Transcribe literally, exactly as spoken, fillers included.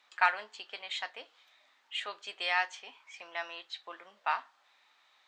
কারণ চিকেনের সাথে সবজি দেয়া আছে, সিমলা মির্চ বলুন বা